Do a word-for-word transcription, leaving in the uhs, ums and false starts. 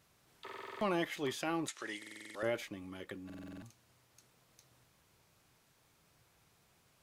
This one actually sounds pretty good. Ratcheting mechanism.